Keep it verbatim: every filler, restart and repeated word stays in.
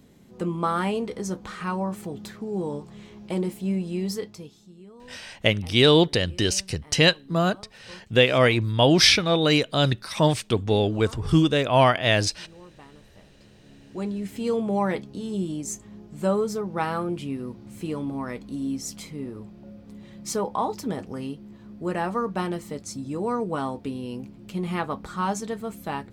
The mind is a powerful tool, and if you use it to heal... And guilt and discontentment, they are emotionally uncomfortable with who they are as... When you feel more at ease, those around you feel more at ease too. So ultimately, whatever benefits your well-being can have a positive effect